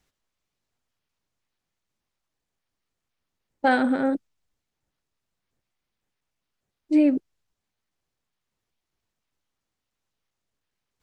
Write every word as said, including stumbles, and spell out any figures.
हाँ हाँ। जी।